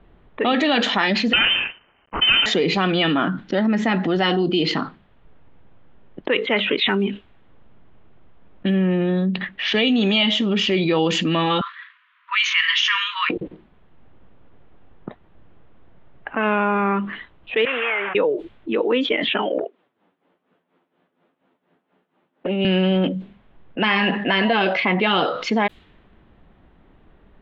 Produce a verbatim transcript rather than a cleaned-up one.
然后这个船是在水上面吗？就是他们现在不是在陆地上。对，在水上面。嗯，水里面是不是有什么危险的生物？呃，水里面有有危险生物。嗯，男男的砍掉其他。